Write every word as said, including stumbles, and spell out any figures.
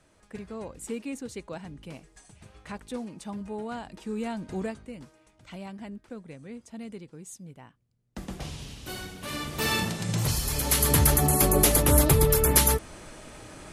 그리고 세계 소식과 함께 각종 정보와 교양, 오락 등 다양한 프로그램을 전해드리고 있습니다.